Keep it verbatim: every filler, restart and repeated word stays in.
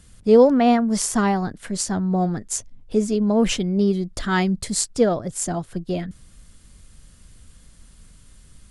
The old man was silent for some moments. His emotion needed time to still itself again.